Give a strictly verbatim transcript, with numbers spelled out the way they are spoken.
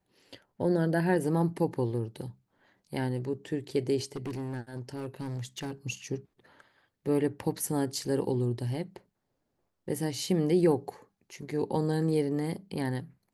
Onlarda her zaman pop olurdu. Yani bu Türkiye'de işte bilinen Tarkan'mış, Çarpmış Çurt böyle pop sanatçıları olurdu hep. Mesela şimdi yok. Çünkü onların yerine yani